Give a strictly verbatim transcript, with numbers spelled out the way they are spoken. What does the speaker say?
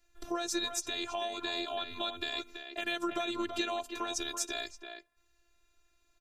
President's Day holiday on Monday, and everybody would get off President's Day.